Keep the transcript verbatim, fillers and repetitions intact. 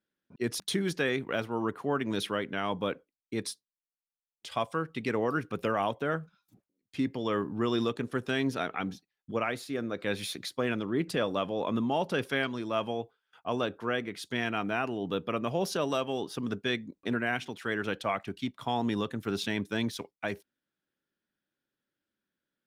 It's Tuesday as we're recording this right now, but it's tougher to get orders, but they're out there. People are really looking for things. I, I'm what I see on, like, as you explained, on the retail level, on the multifamily level, I'll let Greg expand on that a little bit. But on the wholesale level, some of the big international traders I talk to keep calling me looking for the same thing. So I